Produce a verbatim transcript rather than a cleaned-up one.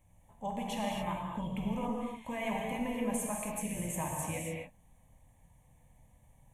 običajima, kulturom koja je u temeljima svake civilizacije.